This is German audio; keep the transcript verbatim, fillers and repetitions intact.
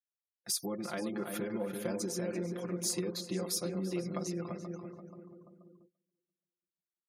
Es wurden einige Filme und Fernsehserien produziert, die auf seinem Leben basieren.